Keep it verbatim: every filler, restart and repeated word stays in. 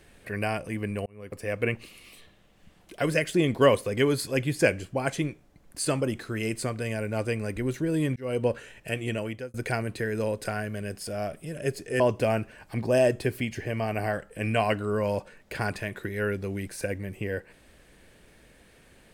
or not even knowing like what's happening. I was actually engrossed. Like it was, like you said, just watching somebody create something out of nothing. Like it was really enjoyable. And, you know, he does the commentary the whole time, and it's, uh, you know, it's, it's all done. I'm glad to feature him on our inaugural Content Creator of the Week segment here.